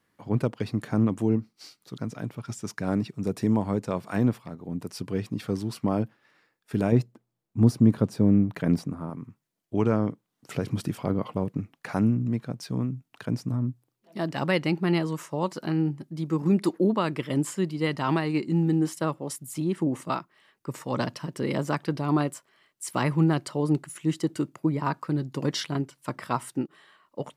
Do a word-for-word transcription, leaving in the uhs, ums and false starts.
runterbrechen kann, obwohl so ganz einfach ist das gar nicht, unser Thema heute auf eine Frage runterzubrechen. Ich versuche es mal. Vielleicht muss Migration Grenzen haben. Oder vielleicht muss die Frage auch lauten, kann Migration Grenzen haben? Ja, dabei denkt man ja sofort an die berühmte Obergrenze, die der damalige Innenminister Horst Seehofer gefordert hatte. Er sagte damals, zweihunderttausend Geflüchtete pro Jahr könne Deutschland verkraften. Auch